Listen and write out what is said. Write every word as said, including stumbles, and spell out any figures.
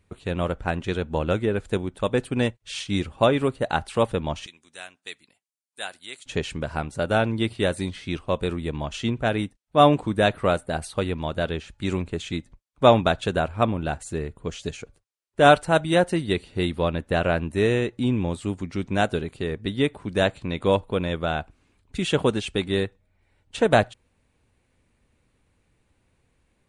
کنار پنجره بالا گرفته بود تا بتونه شیرهایی رو که اطراف ماشین بودن ببینه. در یک چشم به هم زدن یکی از این شیرها به روی ماشین پرید و اون کودک رو از دستهای مادرش بیرون کشید و اون بچه در همون لحظه کشته شد. در طبیعت یک حیوان درنده این موضوع وجود نداره که به یک کودک نگاه کنه و پیش خودش بگه چه بچه